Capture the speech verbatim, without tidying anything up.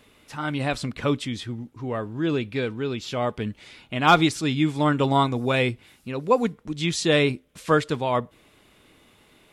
time you have some coaches who who are really good, really sharp, and and obviously you've learned along the way. You know, what would would you say first of all